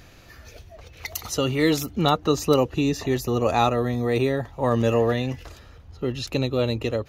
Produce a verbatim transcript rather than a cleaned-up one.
So here's not this little piece, here's the little outer ring right here, or a middle ring. So we're just gonna go ahead and get our